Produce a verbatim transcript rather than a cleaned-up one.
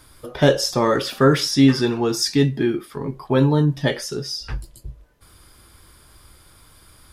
PetStar's first season was Skidboot from Quinlan, Texas.